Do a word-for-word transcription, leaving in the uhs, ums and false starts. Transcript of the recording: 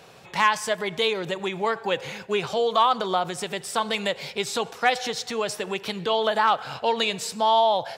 pass every day or that we work with. We hold on to love as if it's something that is so precious to us that we can dole it out only in small